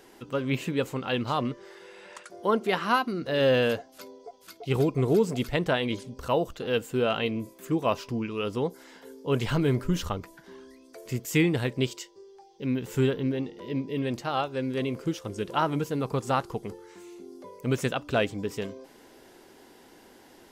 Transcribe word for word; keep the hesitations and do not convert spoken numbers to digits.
wie viel wir von allem haben. Und wir haben äh, die roten Rosen, die Penta eigentlich braucht äh, für einen Flora-Stuhl oder so. Und die haben wir im Kühlschrank. Die zählen halt nicht im, für, im, im Inventar, wenn wir im Kühlschrank sind. Ah, wir müssen noch kurz Saat gucken. Wir müssen jetzt abgleichen ein bisschen.